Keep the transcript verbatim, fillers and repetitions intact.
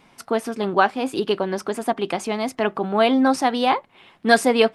esos lenguajes y que conozco esas aplicaciones, pero como él no sabía, no se dio